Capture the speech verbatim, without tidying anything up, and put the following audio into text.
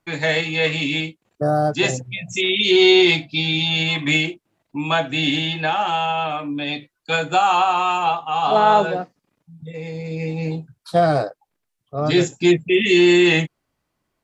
है यही, जिस किसी की भी मदीना में कज़ा आ, जिस किसी